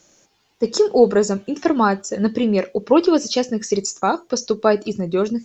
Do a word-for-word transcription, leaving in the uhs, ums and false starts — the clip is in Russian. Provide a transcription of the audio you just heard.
Таким образом, информация, например, о противозачаточных средствах, поступает из надежных